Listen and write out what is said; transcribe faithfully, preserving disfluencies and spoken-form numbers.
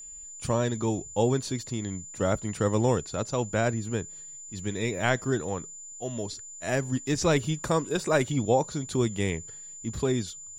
trying to go oh and sixteen and drafting Trevor Lawrence. That's how bad he's been. He's been inaccurate on almost every. It's like he comes. It's like he walks into a game. He plays